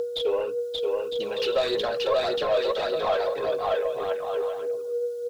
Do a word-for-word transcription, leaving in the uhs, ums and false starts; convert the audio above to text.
说说你们知道一张知道一张一张一张一张一张